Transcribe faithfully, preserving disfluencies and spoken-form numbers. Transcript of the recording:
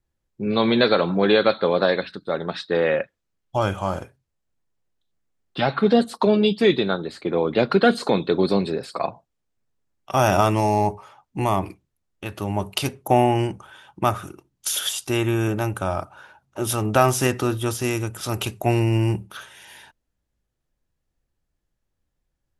飲みながら盛り上がった話題が一つありまして、はいはい。略奪婚についてなんですけど、略奪婚ってご存知ですか？はい、あの、まあ、えっと、まあ、結婚、まあ、ふしている、なんか、その男性と女性がその結婚